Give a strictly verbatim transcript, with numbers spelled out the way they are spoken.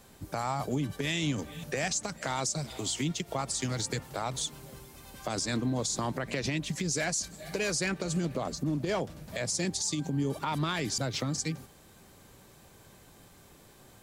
tá o empenho desta casa, dos vinte e quatro senhores deputados, fazendo moção para que a gente fizesse trezentas mil doses. Não deu? É cento e cinco mil a mais da Janssen